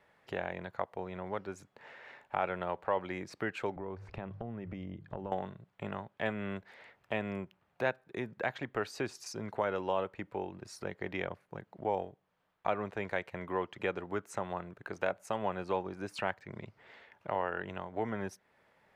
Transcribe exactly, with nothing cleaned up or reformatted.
yeah, in a couple, you know, what does it, I don't know, probably spiritual growth can only be alone, you know, and and that it actually persists in quite a lot of people, this like idea of like, whoa, I don't think I can grow together with someone because that someone is always distracting me, or, you know, woman is